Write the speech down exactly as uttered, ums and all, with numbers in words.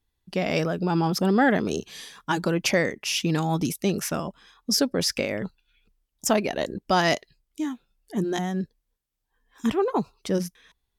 gay, like my mom's gonna murder me. I go to church, you know, all these things. So I was super scared. So I get it. But yeah. And then I don't know, just